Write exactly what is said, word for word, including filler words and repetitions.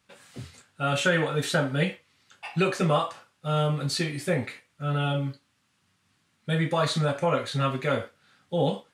Uh, I'll show you what they've sent me. Look them up um, and see what you think. And um, maybe buy some of their products and have a go. Or